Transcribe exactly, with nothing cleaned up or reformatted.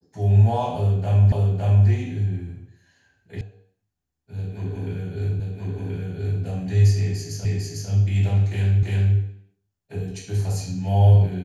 pour moi, euh, d'Amdé, euh, euh, euh, euh, d'Amdé, c'est c'est ça, c'est c'est un pays dans lequel, lequel, euh, tu peux facilement, euh,